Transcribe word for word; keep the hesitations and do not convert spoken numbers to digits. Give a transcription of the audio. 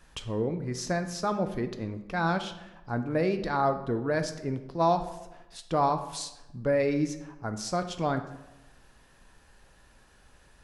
To whom he sent some of it in cash, and laid out the rest in cloth, stuffs, baize, and such like